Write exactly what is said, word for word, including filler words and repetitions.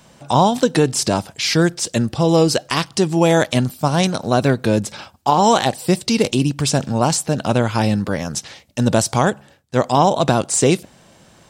All the good stuff, shirts and polos, activewear, and fine leather goods, all at fifty to eighty percent less than other high-end brands. And the best part? They're all about safe,